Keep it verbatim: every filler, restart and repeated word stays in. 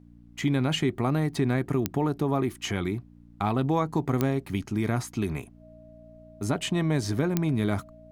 či na našej planéte najprv poletovali včely, alebo ako prvé kvitli rastliny. Začneme s veľmi neľahkou